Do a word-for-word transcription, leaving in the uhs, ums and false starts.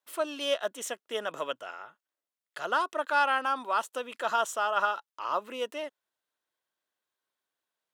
साफ़ल्ये अतिसक्तेन भवता कलाप्रकाराणां वास्तविकः सारः आव्रियते।